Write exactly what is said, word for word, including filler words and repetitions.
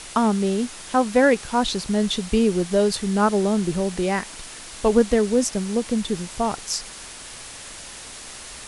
Ah me, how very cautious men should be with those who not alone behold the act, but with their wisdom look into the thoughts.